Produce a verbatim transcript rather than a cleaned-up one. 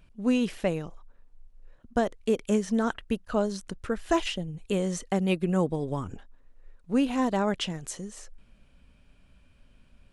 we fail. But it is not because the profession is an ignoble one. We had our chances.